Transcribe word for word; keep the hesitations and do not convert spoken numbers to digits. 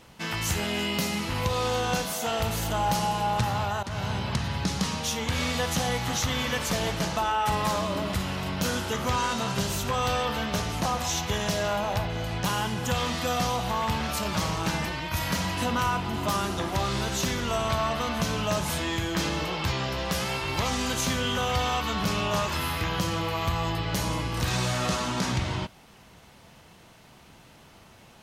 Sheila, take a Sheila, take a bow. Put the grime of this world in the crotch, dear, and don't go home tonight. Come out and find the one that you love and who loves you. One that you love and who loves you.